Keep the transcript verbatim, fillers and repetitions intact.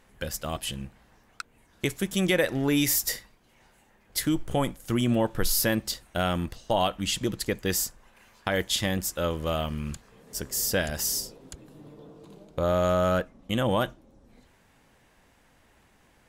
best option. If we can get at least two point three more percent um, plot, we should be able to get this higher chance of um, success. But you know what?